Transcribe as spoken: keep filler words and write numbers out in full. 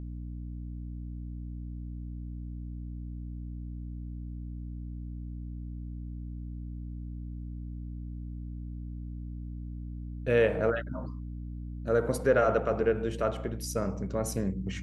É, ela é, ela é considerada padroeira do Estado do Espírito Santo. Então, assim, os